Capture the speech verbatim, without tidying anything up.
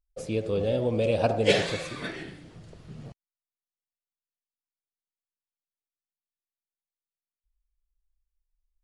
शख्सियत हो जाए, वो मेरे हर दिन की शख्सियत।